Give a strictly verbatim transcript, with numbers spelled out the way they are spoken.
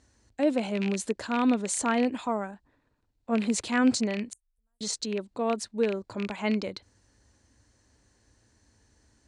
Over him was the calm of a silent horror, on his countenance the majesty of God's will comprehended.